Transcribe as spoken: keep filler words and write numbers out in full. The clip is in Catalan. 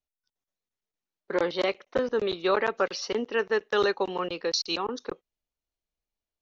Projectes de millora per centre de telecomunicacions que